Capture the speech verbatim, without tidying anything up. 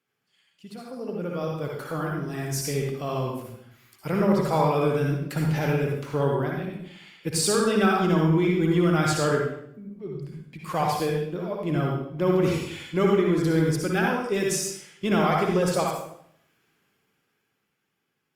Can you talk a little bit about the current landscape of, I don't know what to call it other than competitive programming? It's certainly not, you know, when we, when you and I started CrossFit, you know, nobody, nobody was doing this, but now it's, you know, I could list off